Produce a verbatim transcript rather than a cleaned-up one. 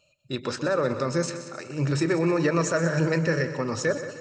Y pues claro, entonces inclusive uno ya no sabe realmente reconocer